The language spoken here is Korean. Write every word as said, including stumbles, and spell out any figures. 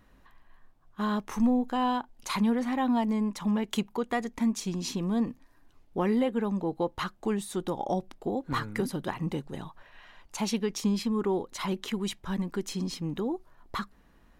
아, 부모가 자녀를 사랑하는 정말 깊고 따뜻한 진심은 원래 그런 거고 바꿀 수도 없고 바뀌어서도 안 되고요. 자식을 진심으로 잘 키우고 싶어하는 그 진심도